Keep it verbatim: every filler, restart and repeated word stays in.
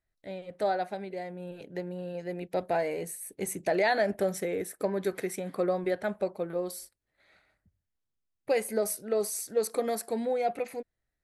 Eh, toda la familia de mi, de mi, de mi papá es, es italiana, entonces como yo crecí en Colombia, tampoco los, pues los, los, los conozco muy a profundidad.